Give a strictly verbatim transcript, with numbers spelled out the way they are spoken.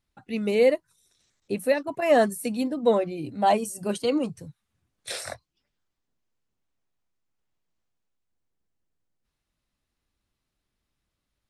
a primeira e fui acompanhando, seguindo o bonde, mas gostei muito.